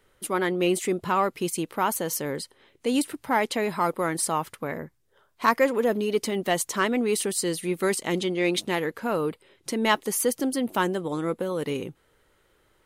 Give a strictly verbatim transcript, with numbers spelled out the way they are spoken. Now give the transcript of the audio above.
run on mainstream PowerPC processors, they use proprietary hardware and software. Hackers would have needed to invest time and resources reverse engineering Schneider code to map the systems and find the vulnerability.